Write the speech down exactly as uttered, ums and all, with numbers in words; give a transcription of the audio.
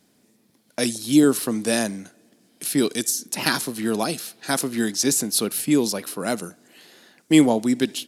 a year from then, feel it's, it's half of your life, half of your existence, so it feels like forever. Meanwhile, we've been